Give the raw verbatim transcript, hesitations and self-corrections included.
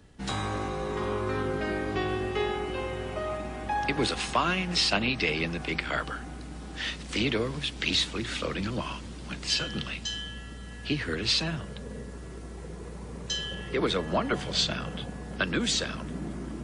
It was a fine, sunny day in the big harbor. Theodore was peacefully floating along when suddenly he heard a sound. It was a wonderful sound, a new sound.